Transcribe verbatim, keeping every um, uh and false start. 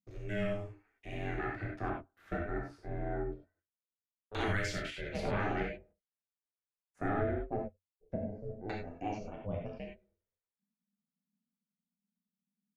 No. And I picked up fitness and I researched it as well. So,